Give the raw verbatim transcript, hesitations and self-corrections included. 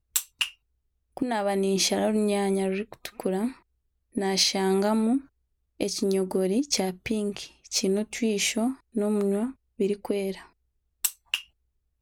Ku naaba ninshara orunyanya rurikutukura nashangamu ekinyogori kya pinki kiine otwisho n'omunwa birikwera.